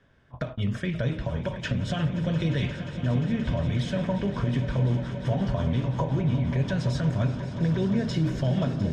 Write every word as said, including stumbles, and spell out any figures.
突然飛抵台北松山空軍基地，由於台美雙方都拒絕透露訪台美國國會議員嘅真實身份，令到呢一次訪問無